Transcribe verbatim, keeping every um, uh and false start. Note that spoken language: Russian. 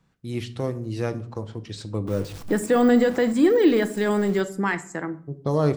И что нельзя ни в коем случае с собой брать? Если он идет один или если он идет с мастером? Ну, давай